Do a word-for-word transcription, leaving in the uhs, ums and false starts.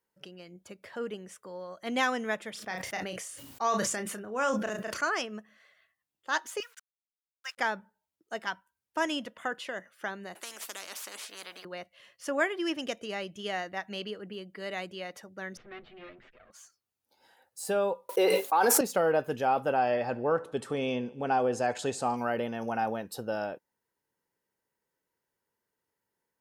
looking into coding school. And now in retrospect, that makes all the sense in the world. But at the time, that seemed like a like a funny departure from the things that I associated you with. So where did you even get the idea that maybe it would be a good idea to learn some engineering skills? So it honestly started at the job that I had worked between when I was actually songwriting and when I went to the